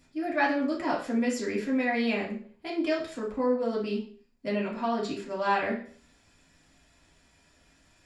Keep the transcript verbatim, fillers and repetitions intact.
You would rather look out for misery for Marianne, and guilt for poor Willoughby, than an apology for the latter.